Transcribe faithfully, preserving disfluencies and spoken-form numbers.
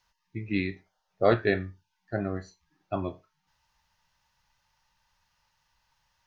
I gyd, doedd dim cynnwys amlwg.